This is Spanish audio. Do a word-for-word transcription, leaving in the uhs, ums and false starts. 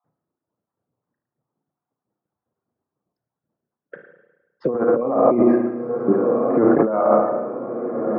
Sobre todo la pizza. Creo que la,